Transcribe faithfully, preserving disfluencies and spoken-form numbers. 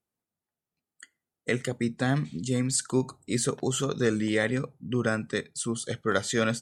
El capitán James Cook hizo uso del diario durante sus exploraciones